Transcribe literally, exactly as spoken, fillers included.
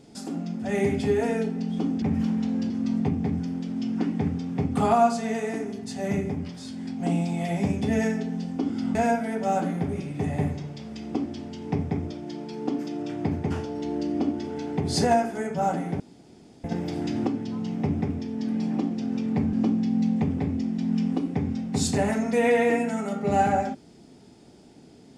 Ages, cause it takes me ages. Everybody reading, is everybody standing on a black